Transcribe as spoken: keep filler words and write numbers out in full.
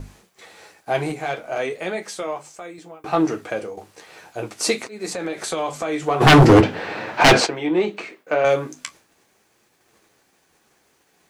And he had a M X R Phase one hundred pedal, and particularly this M X R Phase one hundred had some unique um,